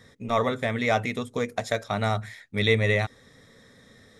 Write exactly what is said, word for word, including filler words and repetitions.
Normal family आती है तो उसको एक अच्छा खाना मिले मेरे यहाँ।